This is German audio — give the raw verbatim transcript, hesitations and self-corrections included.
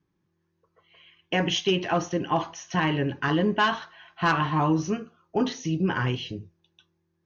Er besteht aus den Ortsteilen Allenbach, Haarhausen und Siebeneichen.